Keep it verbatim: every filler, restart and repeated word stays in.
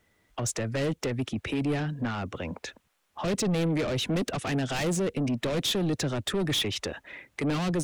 aus der Welt der Wikipedia nahebringt. Heute nehmen wir euch mit auf eine Reise in die deutsche Literaturgeschichte, genauer gesagt